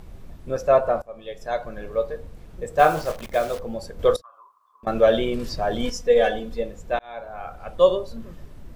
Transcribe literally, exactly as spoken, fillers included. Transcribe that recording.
no estaba tan familiarizada con el brote. Estábamos aplicando como sector salud, sumando al I M S S, al ISSSTE, al I M S S Bienestar, a, a todos.